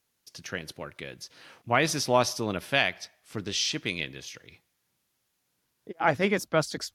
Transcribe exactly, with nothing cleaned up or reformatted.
to transport goods. Why is this law still in effect for the shipping industry? I think it's best explained